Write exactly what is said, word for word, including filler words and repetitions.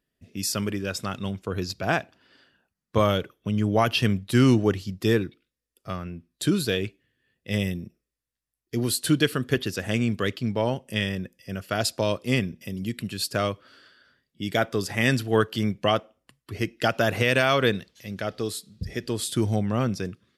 He's somebody that's not known for his bat. But when you watch him do what he did on Tuesday, and it was two different pitches, a hanging breaking ball and, and a fastball in, and you can just tell he got those hands working, brought hit, got that head out and, and got those hit those two home runs. And